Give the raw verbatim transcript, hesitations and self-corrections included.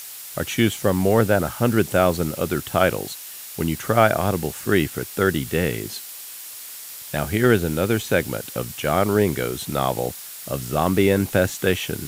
or choose from more than one hundred thousand other titles when you try Audible free for thirty days. Now here is another segment of John Ringo's novel of Zombie Infestation.